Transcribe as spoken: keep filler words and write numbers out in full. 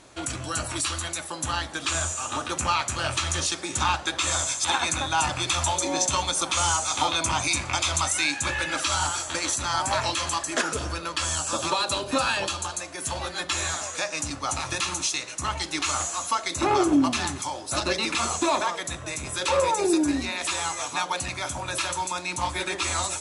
We swinging it from right to left. Uh-huh. With the wide cleft, niggas should be hot to death. Staying alive, you know only the strongest survive. Holding my heat under my seat, whipping the fire. Baseline for all of my people moving around. Why don't play? All of my niggas holding it down, cutting you out. The new shit, rocking you out, fucking you out. My big hoes, sucking you out. Back in the days, a nigga used to be ass down. Now a nigga holding several money market accounts.